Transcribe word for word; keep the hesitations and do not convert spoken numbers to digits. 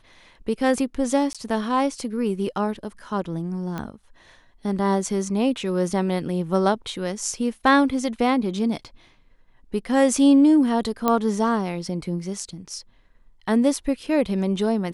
because he possessed to the highest degree the art of coddling love, and as his nature was eminently voluptuous, he found his advantage in it, because he knew how to call desires into existence, and this procured him enjoyment